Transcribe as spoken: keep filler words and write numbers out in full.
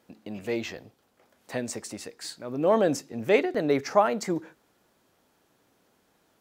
invasion, ten sixty-six. Now the Normans invaded and they've tried to